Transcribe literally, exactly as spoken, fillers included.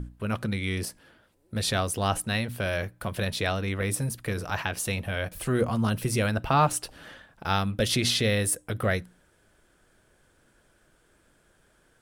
we're not going to use Michelle's last name for confidentiality reasons because I have seen her through online physio in the past, um, but she shares a great